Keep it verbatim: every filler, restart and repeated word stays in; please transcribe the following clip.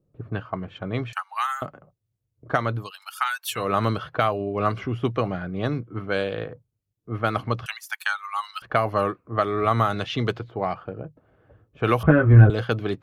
לפני חמש שנים, שאמרה כמה דברים. אחד, שעולם המחקר הוא עולם שהוא סופר מעניין, ו... ואנחנו מתחילים להסתכל על עולם המחקר ועל, ועל עולם האנשים בתצורה אחרת, שלא חייבים ללכת ולהתעסק